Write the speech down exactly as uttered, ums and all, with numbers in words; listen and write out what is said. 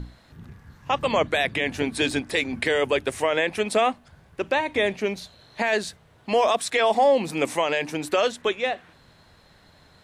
How come our back entrance isn't taken care of like the front entrance, huh? The back entrance has more upscale homes than the front entrance does, but yet